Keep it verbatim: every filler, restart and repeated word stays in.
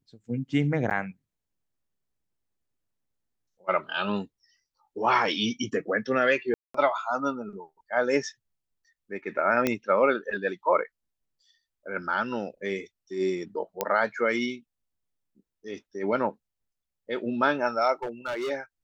Eso fue un chisme grande. Bueno, hermano, guau, y, y te cuento una vez que yo estaba trabajando en el local ese, de que estaba el administrador, el, el de licores. Hermano, este, dos borrachos ahí, este, bueno, eh, un man andaba con una vieja